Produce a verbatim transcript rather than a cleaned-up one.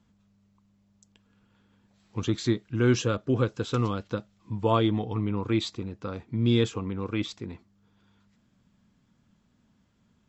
On siksi löysää puhetta sanoa, että vaimo on minun ristini tai mies on minun ristini.